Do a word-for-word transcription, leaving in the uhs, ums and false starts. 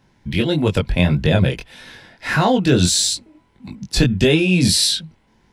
dealing with a pandemic. How does today's